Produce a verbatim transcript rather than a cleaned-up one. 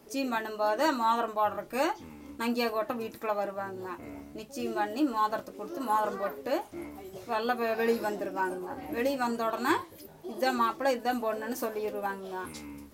நிச்சயம் பண்ணும்போது மோதிரம் போடுறதுக்கு நங்கியா கூட்டம் வீட்டுக்குள்ளே வருவாங்க. நிச்சயம் பண்ணி மோதிரத்தை கொடுத்து மோதிரம் போட்டு எல்லாம் வெளியே வந்துடுவாங்க. வெளியே வந்த உடனே இதுதான் மாப்பிள்ளை இதுதான் பொண்ணுன்னு சொல்லிடுவாங்க.